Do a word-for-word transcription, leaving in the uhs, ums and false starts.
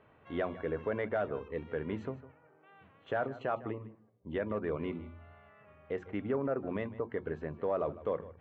y aunque le fue negado el permiso, Charles Chaplin, yerno de O'Neill, escribió un argumento que presentó al autor,